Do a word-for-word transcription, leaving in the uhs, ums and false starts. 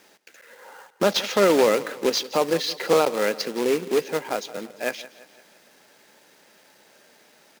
Much of her work was published collaboratively with her husband, F.